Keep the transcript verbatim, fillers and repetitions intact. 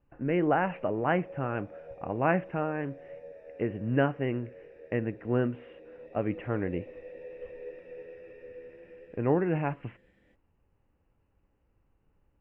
may last a lifetime. A lifetime is nothing in the glimpse of eternity. In order to have